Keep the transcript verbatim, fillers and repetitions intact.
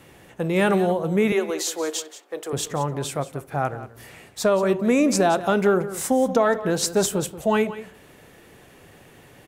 And the animal immediately switched into a strong disruptive pattern. So it means that under full darkness, this was zero point